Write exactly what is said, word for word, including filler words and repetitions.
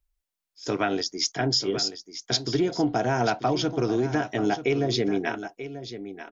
Salvant les distàncies, es podria comparar a la pausa produïda en la ela geminal.